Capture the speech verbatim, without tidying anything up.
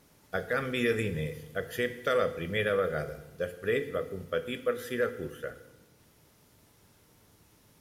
A canvi de diners, excepte la primera vegada, després va competir per Siracusa.